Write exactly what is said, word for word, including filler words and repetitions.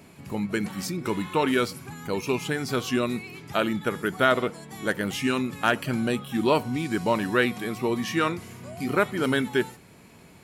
con veinticinco victorias, causó sensación al interpretar la canción I Can Make You Love Me de Bonnie Raitt en su audición y rápidamente